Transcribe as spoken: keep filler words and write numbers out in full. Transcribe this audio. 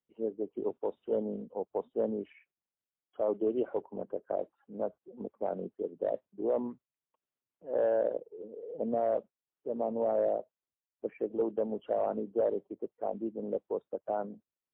هێزێکی ئۆپۆسیۆنین ئۆپۆسیۆنیش چاودێری حکوومەتە کات نەک متمانی پێدات. دووەم ئەمە پێمان وایە بەشێک لەو دەم و چاوانی جارێکی تر کاندیدن لە پۆستەکان